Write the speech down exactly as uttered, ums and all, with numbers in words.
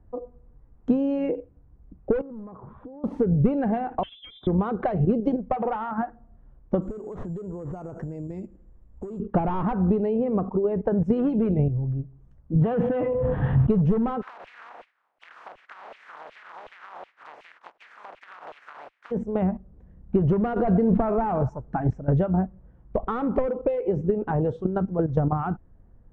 कि कोई मखसूस दिन है और जुमा का ही दिन पड़ रहा है तो फिर उस दिन रोजा रखने में कोई कराहत भी नहीं है, मकरूह तंज़ीही भी नहीं होगी। जैसे कि जुमा इसमें है कि जुमा का दिन पड़ रहा है और सत्ताईस रजब है, तो आमतौर पे इस दिन अहले सुन्नत वल जमात